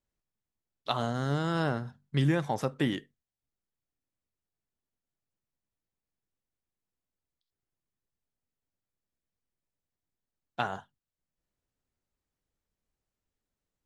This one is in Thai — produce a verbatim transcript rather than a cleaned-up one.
อ่ามีเรื่องของสติอ่า